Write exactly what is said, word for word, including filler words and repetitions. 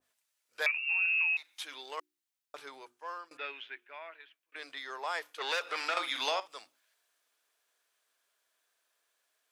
that you need to learn how to affirm those that God has put into your life, to let them know you love them.